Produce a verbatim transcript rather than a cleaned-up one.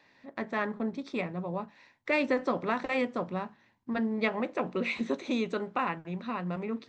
อาจารย์คนที่เขียนนะบอกว่าใกล้จะจบแล้วใกล้จะจบแล้วมันยังไม่จบเลยสักทีจนป่านนี้ผ่านมาไม่รู้